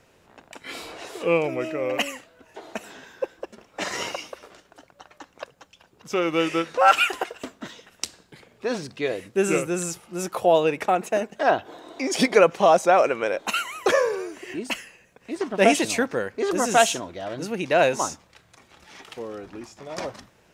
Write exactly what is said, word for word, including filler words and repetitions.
Oh my god. So the, the this is good. This yeah. is this is this is quality content. Yeah, he's gonna pass out in a minute. he's he's a professional. He's a trooper. He's a this professional, is, Gavin. This is what he does. Come on. For at least an hour.